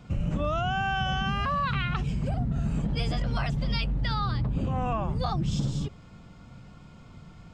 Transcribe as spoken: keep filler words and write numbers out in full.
This is worse than I thought. Oh. Whoa, sh